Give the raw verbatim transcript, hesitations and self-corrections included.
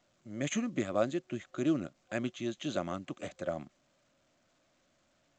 مےٚ چھُنہٕ بیہوان زِ تُہۍ کٔرِو نہٕ امہِ چیٖزٕچہِ ضمانتُک احترام۔